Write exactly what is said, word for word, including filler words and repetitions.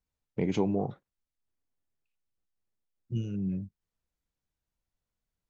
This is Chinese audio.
每个周末。嗯。